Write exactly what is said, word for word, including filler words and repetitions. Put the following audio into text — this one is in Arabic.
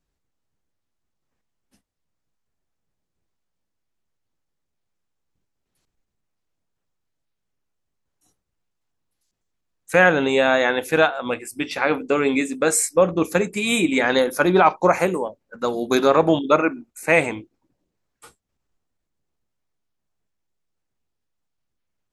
فعلا هي يعني فرق ما كسبتش حاجه في الدوري الانجليزي، بس برضو الفريق تقيل، يعني الفريق بيلعب كوره حلوه ده، وبيدربه مدرب فاهم.